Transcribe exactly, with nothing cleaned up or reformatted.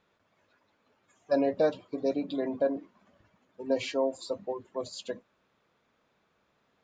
Senator Hillary Clinton in a show of support for strict